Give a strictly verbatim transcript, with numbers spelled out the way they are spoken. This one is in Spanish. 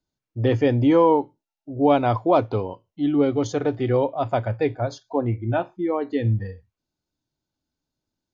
Defendió Guanajuato y luego se retiró a Zacatecas con Ignacio Allende.